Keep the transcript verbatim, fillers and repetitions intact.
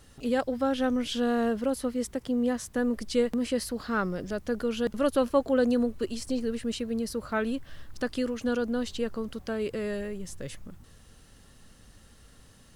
Ja uważam, że Wrocław jest takim miastem, gdzie my się słuchamy, dlatego że Wrocław w ogóle nie mógłby istnieć, gdybyśmy siebie nie słuchali w takiej różnorodności, jaką tutaj y, jesteśmy.